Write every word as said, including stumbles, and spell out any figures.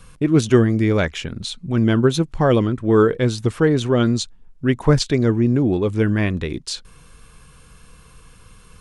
It was during the elections, when members of Parliament were, as the phrase runs, requesting a renewal of their mandates.